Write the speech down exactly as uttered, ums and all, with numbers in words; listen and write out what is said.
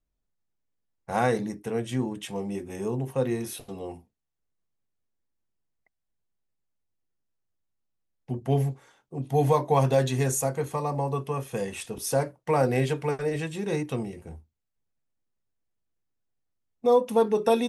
Ai, litrão de última, amiga. Eu não faria isso, não. O povo, o povo acordar de ressaca e falar mal da tua festa. Você planeja, planeja direito, amiga. Não, tu vai botar